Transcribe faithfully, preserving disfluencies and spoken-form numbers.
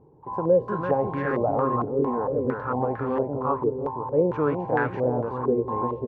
It's a message I hear loud and clear every time I go out in public. I enjoy traveling this great nation.